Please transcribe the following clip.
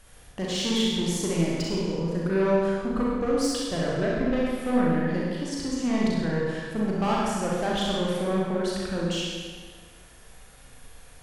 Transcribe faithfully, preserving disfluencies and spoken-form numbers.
that she should be sitting at table with a girl who could boast that a reprobate foreigner had kissed his hand to her from the box of a fashionable four-horsed coach.